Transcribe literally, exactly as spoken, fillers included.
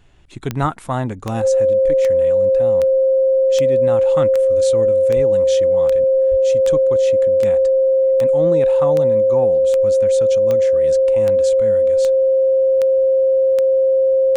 She could not find a glass-headed picture nail in town. She did not hunt for the sort of veiling she wanted. She took what she could get, and only at Howland and Gold's was there such a luxury as canned asparagus.